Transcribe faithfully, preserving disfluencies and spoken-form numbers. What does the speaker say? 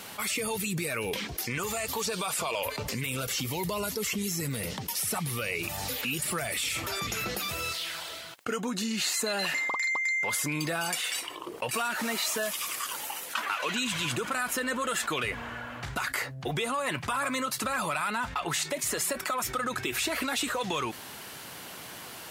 Vašeho výběru. Nové koře Buffalo. Nejlepší volba letošní zimy. Subway. Eat fresh. Probudíš se, posnídáš, opláchneš se a odjíždíš do práce nebo do školy. Tak, uběhlo jen pár minut tvého rána a už teď se setkal s produkty všech našich oborů.